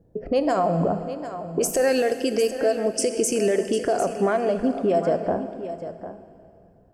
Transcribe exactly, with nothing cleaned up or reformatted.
देखने ना आऊँगा। इस तरह लड़की देखकर मुझसे किसी लड़की का अपमान नहीं किया जाता।